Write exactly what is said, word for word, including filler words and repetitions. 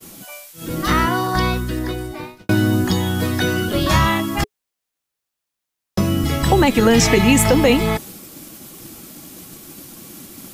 O McLanche Feliz também.